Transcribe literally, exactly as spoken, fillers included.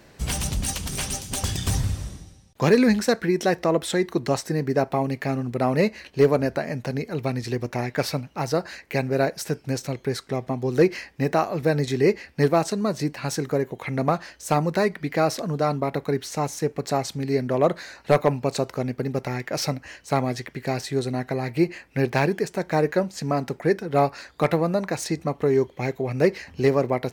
घरेलु हिंसा पीडितलाई तलब सहितको दस दिने बिदा पाउने कानुन बनाउने लेबर नेता एन्थनी अल्बानिजीले बताएका छन्। आज क्यानबेरा स्थित नेशनल प्रेस क्लबमा बोल्दै नेता अल्बानिजीले निर्वाचनमा जित हासिल गरेको खण्डमा सामुदायिक विकास अनुदानबाट करिब सात सय पचास मिलियन डलर रकम बचत गर्ने पनि बताएका छन्। सामाजिक विकास योजनाका लागि निर्धारित यस्ता कार्यक्रम सीमान्तकृत र गठबन्धनका सिटमा प्रयोग भएको भन्दै लेबरबाट